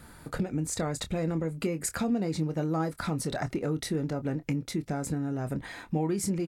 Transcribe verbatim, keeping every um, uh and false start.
Commitment stars to play a number of gigs, culminating with a live concert at the O two in Dublin in two thousand eleven. More recently,